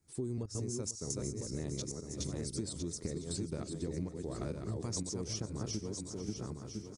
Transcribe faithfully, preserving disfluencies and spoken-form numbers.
Foi uma sensação na internet. As pessoas querem ajudar de alguma forma. Um pastor chamado